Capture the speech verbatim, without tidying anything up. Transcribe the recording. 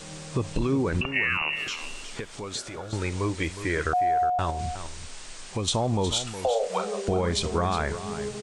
The Blue and it was the only movie theater was almost full when the boys arrived.